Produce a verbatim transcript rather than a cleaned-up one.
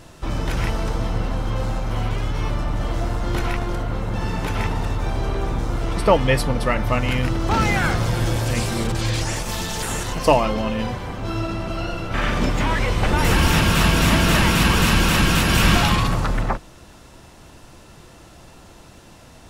Just don't miss when it's right in front of you. Fire! Thank you. That's all I wanted.